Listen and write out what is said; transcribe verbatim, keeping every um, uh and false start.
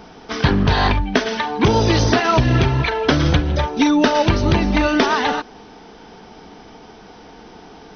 Move yourself. You always live your life.